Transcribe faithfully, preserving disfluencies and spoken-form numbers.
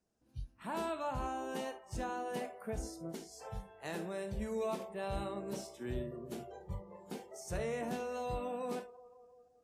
Have a holly jolly Christmas, and when you walk down the street, say hello